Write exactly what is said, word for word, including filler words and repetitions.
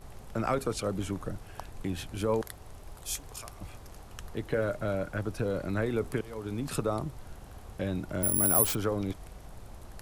Een uitwedstrijd bezoeken is zo super gaaf. Ik uh, uh, heb het uh, een hele periode niet gedaan. En uh, mijn oudste zoon is